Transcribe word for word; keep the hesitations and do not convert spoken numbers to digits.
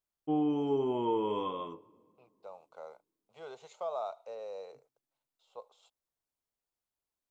O... Então, cara. Viu? Deixa eu te falar. É. Só,